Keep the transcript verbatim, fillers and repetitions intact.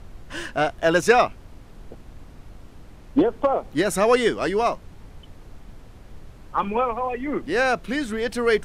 Uh, Eliezer. Yes, sir. Yes, how are you? Are you well? I'm well. How are you? Yeah, please reiterate